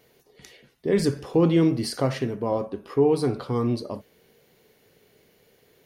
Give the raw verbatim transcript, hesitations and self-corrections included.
There is a podium discussion about the pros and cons of